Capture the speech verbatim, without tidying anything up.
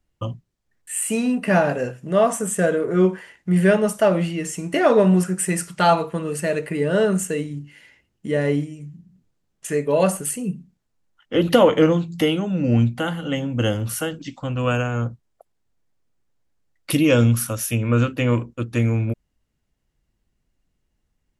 Sim, cara. Nossa senhora, eu, eu- me veio a nostalgia, assim. Tem alguma música que você escutava quando você era criança e, e aí você gosta, assim? Então, eu não tenho muita lembrança de quando eu era criança, assim, mas eu tenho, eu tenho